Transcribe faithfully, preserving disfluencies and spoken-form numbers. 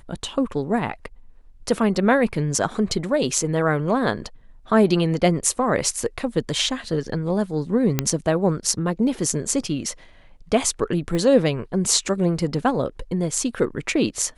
a total wreck. To find Americans a hunted race in their own land, hiding in the dense forests that covered the shattered and levelled ruins of their once magnificent cities, desperately preserving and struggling to develop in their secret retreats